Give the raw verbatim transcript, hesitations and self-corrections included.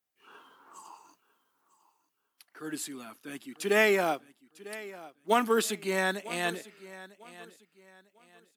Courtesy laugh. Thank you. Today, uh, today, uh, one verse again, and, and, and